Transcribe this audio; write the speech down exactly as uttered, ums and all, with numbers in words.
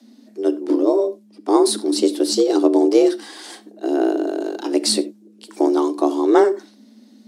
Notre boulot, je pense, consiste aussi à rebondir euh, avec ce qu'on a encore en main